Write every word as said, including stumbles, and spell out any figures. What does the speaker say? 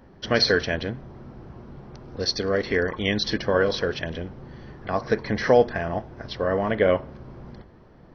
Here's my search engine, listed right here, Ian's Tutorial Search Engine. And I'll click Control Panel, that's where I want to go.